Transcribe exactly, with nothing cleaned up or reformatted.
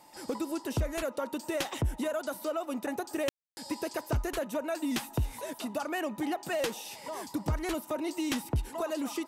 Ho dovuto scegliere, ho tolto te. Io ero da solo, voi in trentatré. Dite cazzate da giornalisti. Chi dorme non piglia pesci. Tu parli e non sforni dischi. Qual è l'uscita?